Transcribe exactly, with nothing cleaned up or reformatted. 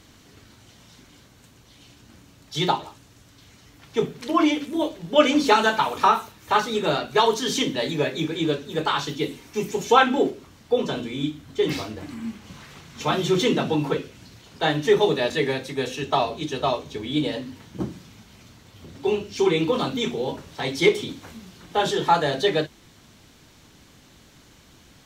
击倒了。就柏林柏柏林墙的倒塌，它是一个标志性的一个一个一个一个大事件，就宣布共产主义政权的全球性的崩溃。但最后的这个这个是到一直到九一年，共苏联共产帝国才解体，但是它的这个。